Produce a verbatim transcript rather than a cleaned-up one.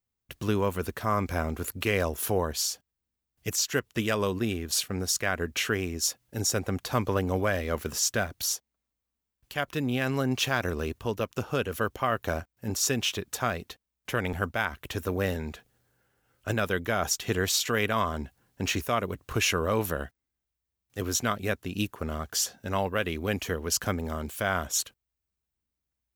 It blew over the compound with gale force. It stripped the yellow leaves from the scattered trees and sent them tumbling away over the steps. Captain Yanlin Chatterley pulled up the hood of her parka and cinched it tight, turning her back to the wind. Another gust hit her straight on, and she thought it would push her over. It was not yet the equinox, and already winter was coming on fast.